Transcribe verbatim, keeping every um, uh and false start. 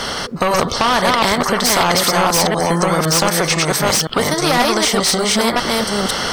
both applauded and criticized for also within the women's suffrage movement. Within the abolitionist movement,